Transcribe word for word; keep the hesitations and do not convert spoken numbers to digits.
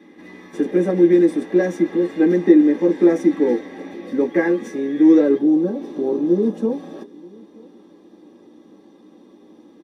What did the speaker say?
Se expresa muy bien en sus clásicos, realmente el mejor clásico local, sin duda alguna, por mucho.